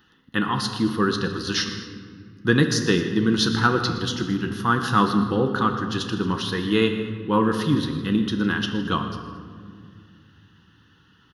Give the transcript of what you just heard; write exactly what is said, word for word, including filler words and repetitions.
and ask you for his deposition. The next day, the municipality distributed five thousand ball cartridges to the Marseillais while refusing any to the National Guard.